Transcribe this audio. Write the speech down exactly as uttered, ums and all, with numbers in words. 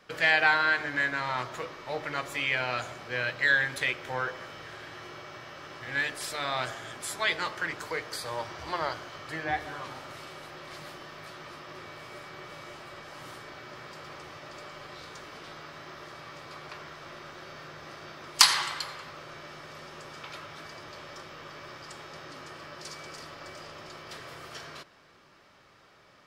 Put that on, and then uh, put, open up the uh, the air intake port, and it's uh, it's lighting up pretty quick. So I'm gonna do that now.